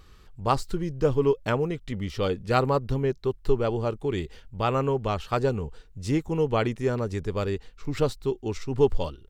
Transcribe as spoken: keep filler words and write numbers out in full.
বাস্তুবিদ্যা হল এমন একটি বিষয় যার মাধ্যমে তথ্য ব্যবহার করে বানানো বা সাজানো যে কোনো বাড়িতে আনা যেতে পারে সুস্বাস্থ্য ও শুভ ফল